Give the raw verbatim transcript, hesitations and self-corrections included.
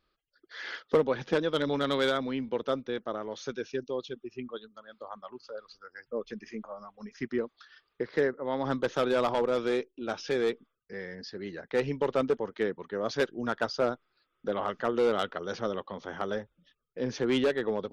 Bueno, pues este año tenemos una novedad muy importante para los setecientos ochenta y cinco ayuntamientos andaluces, los setecientos ochenta y cinco municipios, que es que vamos a empezar ya las obras de la sede eh, en Sevilla, que es importante, ¿por qué? Porque va a ser una casa de los alcaldes, de la alcaldesa, de los concejales en Sevilla, que como te